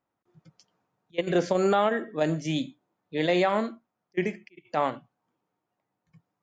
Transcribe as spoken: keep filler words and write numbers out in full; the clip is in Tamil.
என்று சொன்னாள் வஞ்சி. இளையான் திடுக்கிட்டான்.